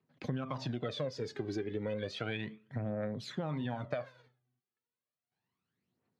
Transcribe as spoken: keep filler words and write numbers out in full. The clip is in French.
Première partie de l'équation, c'est est-ce que vous avez les moyens de l'assurer en, soit en ayant un taf